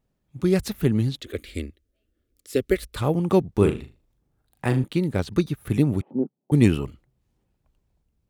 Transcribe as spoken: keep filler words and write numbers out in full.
بہٕ یژھہٕ فلمہ ہٕنٛز ٹکٹ ہیٚنۍ، ژےٚ پیٹھ تھاون گوٚو بٔلۍ، امہ کنۍ گژھٕ بہٕ یہ فلم وٕچھنہٕ کُنُے زوٚن۔